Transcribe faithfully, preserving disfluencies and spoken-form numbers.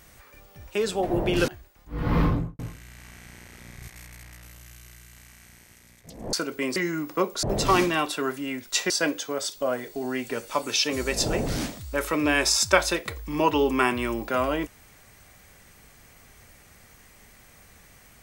Here's what we'll be looking at. Sort of been two books. Time now to review two sent to us by Auriga Publishing of Italy. They're from their Static Model Manual Guide.